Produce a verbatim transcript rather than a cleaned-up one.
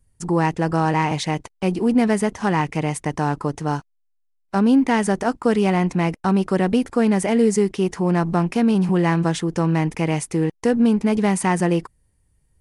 Glasgow átlaga alá esett, egy úgynevezett halálkeresztet alkotva. A mintázat akkor jelent meg, amikor a bitcoin az előző két hónapban kemény hullámvasúton ment keresztül, több mint negyven százalék